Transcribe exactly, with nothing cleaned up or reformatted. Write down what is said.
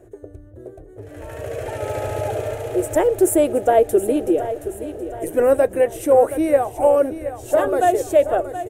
It's time to say goodbye to Lydia. It's been another great show here on Shamba Shape Up.